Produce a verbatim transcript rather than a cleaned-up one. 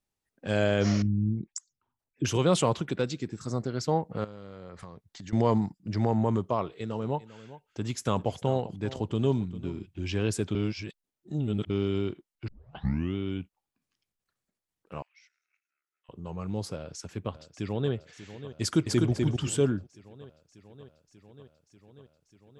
Euh, je reviens sur un truc que tu as dit qui était très intéressant, euh, enfin, qui du moins, du moins moi me parle énormément. énormément. Tu as dit que c'était important, important d'être autonome, autonome. De, de gérer cette... Euh, euh, je, alors, je, normalement, ça, ça fait partie de tes journées, mais est-ce que tu es beaucoup tout seul ?